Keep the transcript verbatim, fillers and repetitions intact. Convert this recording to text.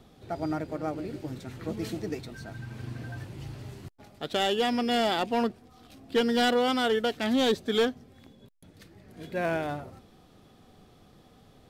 तापन करवा बोली कहछन प्रतिश्रुति दैछन सर। अच्छा आज्ञा माने आपण केन गाँव रोहन आर इटा कहीं आइसतिले? इटा